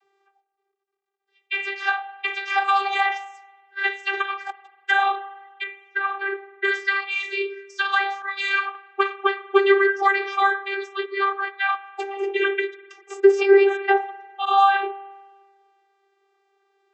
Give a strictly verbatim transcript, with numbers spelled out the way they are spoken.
It's a trouble, it's a trouble, yes. It's a no, no. It's so, it's so easy, so light for you. When, when, when you're reporting hard news like we are right now, it's the serious stuff.